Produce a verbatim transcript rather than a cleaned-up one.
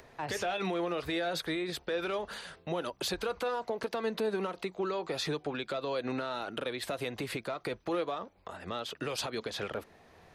¿Qué tal? Muy buenos días, Cris, Pedro. Bueno, se trata concretamente de un artículo que ha sido publicado en una revista científica que prueba, además, lo sabio que es el reflejo.